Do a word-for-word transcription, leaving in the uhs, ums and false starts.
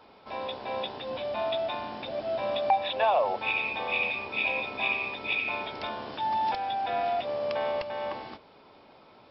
Snow.